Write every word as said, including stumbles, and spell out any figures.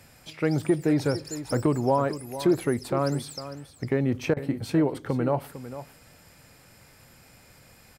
strings. Give these a, a good wipe two or three times. Again, you check, you can see what's coming off.